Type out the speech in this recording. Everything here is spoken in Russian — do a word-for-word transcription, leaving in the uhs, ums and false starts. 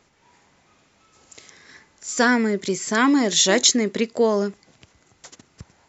самые присамые ржачные приколы